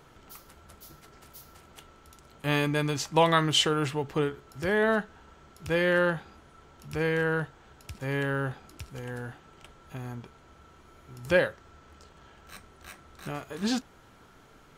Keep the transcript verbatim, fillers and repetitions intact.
And then this long arm inserters, we'll put it there, there, there, there, there, and there. Now, this is